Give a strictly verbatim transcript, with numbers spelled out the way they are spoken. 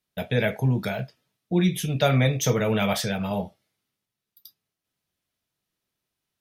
de pedra col·locat horitzontalment sobre una base de maó.